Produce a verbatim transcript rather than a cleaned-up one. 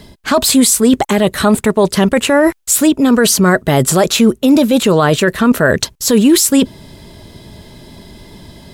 Helps you sleep at a comfortable temperature? Sleep Number smart beds let you individualize your comfort, so you sleep